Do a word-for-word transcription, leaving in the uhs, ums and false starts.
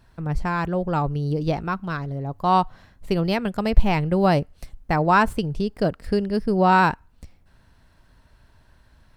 ธรรมชาติโลกเรามีเยอะแยะมากมายเลยแล้วก็สิ่งเหล่านี้มันก็ไม่แพงด้วยแต่ว่าสิ่งที่เกิดขึ้นก็คือว่า